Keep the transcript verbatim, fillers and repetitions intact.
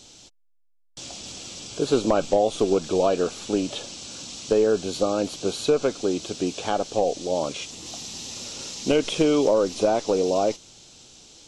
This is my balsa wood glider fleet. They are designed specifically to be catapult launched. No two are exactly alike.